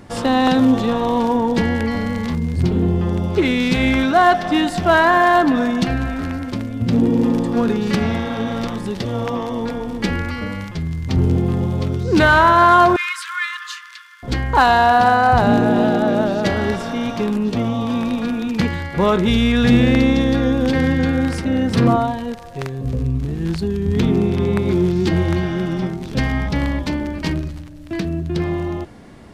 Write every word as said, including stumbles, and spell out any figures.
Sam Jones, he left his family twenty years ago. Now he's rich as he can be, but he lives his life in misery.